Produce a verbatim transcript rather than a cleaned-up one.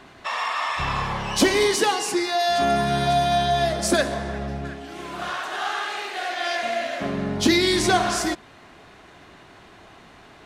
Jesus, yes. Jesus, yes.